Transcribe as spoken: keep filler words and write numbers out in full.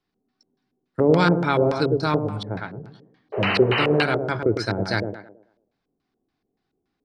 เพราะว่าภาวะซึมเศร้าของฉัน ฉันจึงต้องได้รับคำปรึกษาจาก